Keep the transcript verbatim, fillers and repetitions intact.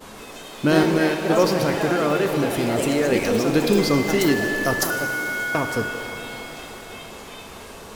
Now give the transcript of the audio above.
Men det var som sagt rörigt med finansieringen och det tog sån tid att, att